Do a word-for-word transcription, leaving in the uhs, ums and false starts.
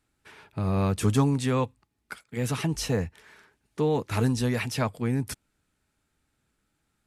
어, 조정 지역에서 한 채 또 다른 지역에 한 채 갖고 있는